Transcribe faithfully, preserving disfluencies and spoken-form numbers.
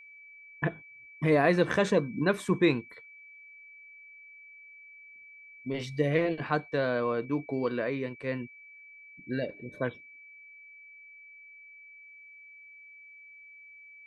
هي عايزة الخشب نفسه بينك، مش دهان حتى دوكو ولا ايا كان. لا الخشب.